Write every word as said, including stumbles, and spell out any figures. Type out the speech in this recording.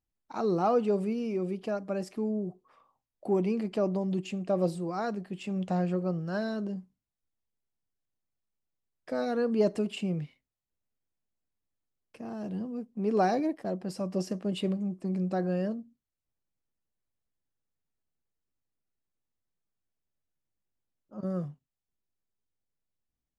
A Loud, eu vi, eu vi que ela, parece que o Coringa, que é o dono do time, tava zoado, que o time não tava jogando nada. Caramba, e é teu time? Caramba, milagre, cara. O pessoal torcer pra um time que não, que não tá ganhando. Ah,